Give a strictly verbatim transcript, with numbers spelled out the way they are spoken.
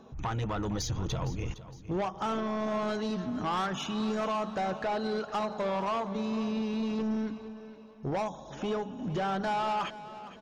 पाने वालों में से हो जाओगे। वअंज़िर आशीरतकल अक़रबीन वख़्फ़िज़ जनाह